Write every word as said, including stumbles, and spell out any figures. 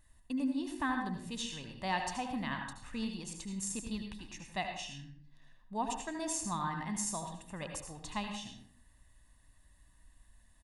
In the Newfoundland fishery, they are taken out previous to incipient putrefaction, washed from their slime and salted for exportation.